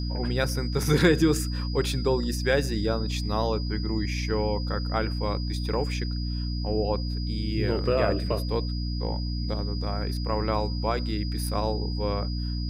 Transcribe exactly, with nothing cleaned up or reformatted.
У меня с Intel Radius очень долгие связи, я начинал эту игру еще как альфа-тестировщик, вот, и ну, да, я один из тот, кто, да-да-да, исправлял баги и писал в